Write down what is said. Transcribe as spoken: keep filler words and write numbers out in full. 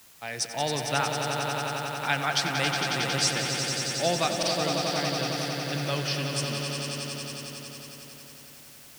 All of that, I'm actually making it realistic. All that true kind of emotions and